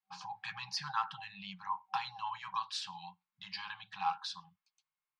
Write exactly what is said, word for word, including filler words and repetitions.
Fu è menzionato nel libro "I Know You Got Soul" di Jeremy Clarkson.